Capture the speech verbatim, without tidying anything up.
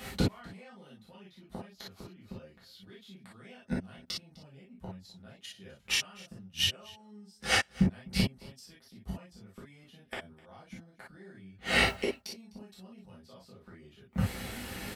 Mark Hamlin, twenty-two points to Foodie Flakes. Richie Grant, nineteen point eight zero points to Night Shift. Jonathan Jones, nineteen point six zero points and a free agent. And Roger McCreary, eighteen point two zero points, also a free agent.